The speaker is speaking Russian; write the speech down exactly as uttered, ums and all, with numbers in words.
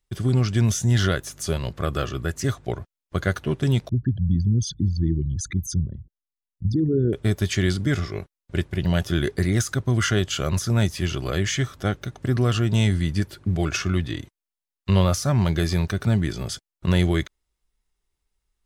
вынужден снижать цену продажи до тех пор, пока кто-то не купит бизнес из-за его низкой цены. Делая это через биржу, предприниматель резко повышает шансы найти желающих, так как предложение видит больше людей. Но на сам магазин, как на бизнес, на его